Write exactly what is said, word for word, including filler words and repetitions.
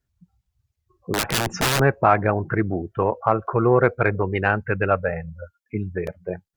La canzone paga un tributo al colore predominante della band, il verde.